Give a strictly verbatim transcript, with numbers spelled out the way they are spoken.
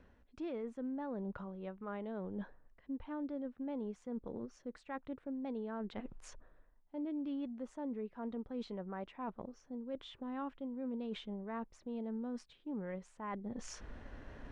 It is a melancholy of mine own, compounded of many simples, extracted from many objects, and indeed the sundry contemplation of my travels, in which my often rumination wraps me in a most humorous sadness.